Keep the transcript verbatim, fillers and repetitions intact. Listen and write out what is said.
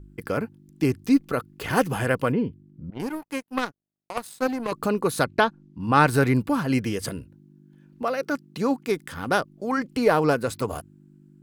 Baker त्यति प्रख्यात भएर पनि मेरो केकमा असली मक्खनको सट्टा मार्जरिन पो हालिदिएछन्। मलाई त त्यो केक खाँदा उल्टी आउला जस्तो भयो।